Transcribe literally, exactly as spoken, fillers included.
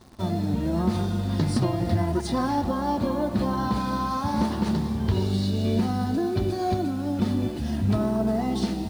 만나면 손이라도 잡아볼까. 혹시 아는 맘에